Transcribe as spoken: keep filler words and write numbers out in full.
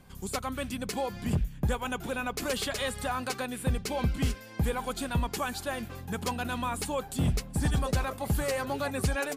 Usakambe ndine Bobby ndavana bwena na pressure Esther angaganise ni pompi vela kochena ma punchline nepanga na masoti sidi magara pofea monga nezera